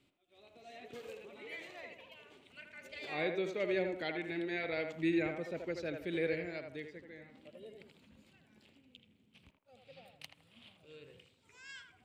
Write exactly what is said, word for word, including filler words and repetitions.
आए दोस्तों, अभी हम काटी डैम में और अभी यहाँ पर सबका सेल्फी ले रहे हैं, आप देख सकते हैं।